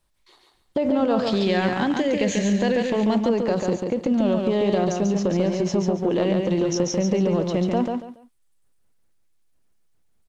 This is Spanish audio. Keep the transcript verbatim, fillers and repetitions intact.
Tecnología. Antes de que se sentara el formato de cassette, ¿qué tecnología de grabación de sonido se hizo popular entre los sesenta y los ochenta?